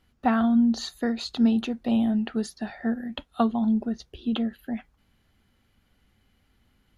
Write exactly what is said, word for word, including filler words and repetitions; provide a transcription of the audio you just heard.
Bound's first major band was The Herd, along with Peter Fripp.